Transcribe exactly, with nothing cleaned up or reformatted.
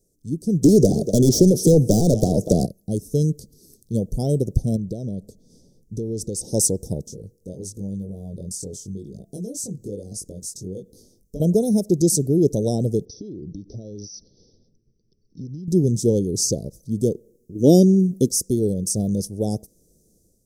You can do that, and you shouldn't feel bad about that. I think, you know, prior to the pandemic, there was this hustle culture that was going around on social media, and there's some good aspects to it, but I'm going to have to disagree with a lot of it too, because you need to enjoy yourself. You get one experience on this rock